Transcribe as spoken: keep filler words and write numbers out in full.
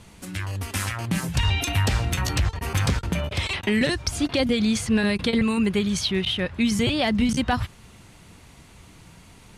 Le psychédélisme, quel mot délicieux, usé, abusé parfois.